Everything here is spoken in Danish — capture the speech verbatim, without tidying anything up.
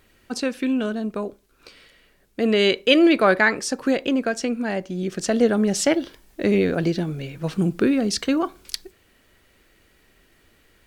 og til at fylde noget af en bog. Men øh, inden vi går i gang, så kunne jeg egentlig godt tænke mig, at I fortalte lidt om jer selv, øh, og lidt om, øh, hvorfor nogle bøger I skriver.